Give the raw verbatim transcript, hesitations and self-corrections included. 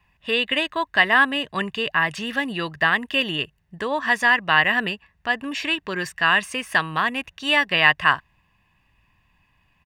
हेगड़े को कला में उनके आजीवन योगदान के लिए दो हज़ार बारह में पद्मश्री पुरस्कार से सम्मानित किया गया था।